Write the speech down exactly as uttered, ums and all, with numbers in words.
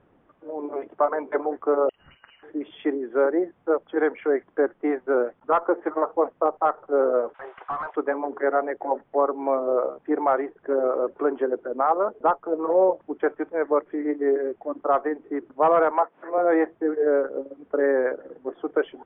un echipament de muncă fișierizării, să cerem și o expertiză. Dacă se va constata că echipamentul de muncă era neconform, firma riscă plângere penală. Dacă nu, cu certitudine vor fi contravenții. Valoarea maximă este între o sută și